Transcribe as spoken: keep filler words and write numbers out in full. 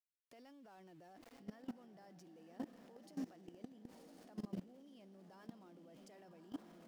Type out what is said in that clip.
ತೆಲಂಗಾಣದ ನಲ್ಗೊಂಡ ಜಿಲ್ಲೆಯ ಪೋಚಂಪಲ್ಲಿಯಲ್ಲಿ ತಮ್ಮ ಭೂಮಿಯನ್ನು ದಾನ ಮಾಡುವ ಚಳವಳಿ